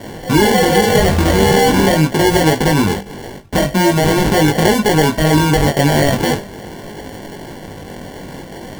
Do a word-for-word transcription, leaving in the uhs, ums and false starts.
Luego dedica la final una entrega de premios. Casi una vez al frente del país de la Canadá.